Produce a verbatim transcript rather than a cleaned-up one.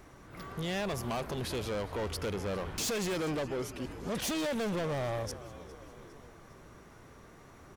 Nie no, z Maltą myślę, że około cztery zero. sześć jeden dla Polski. No trzy jeden dla nas.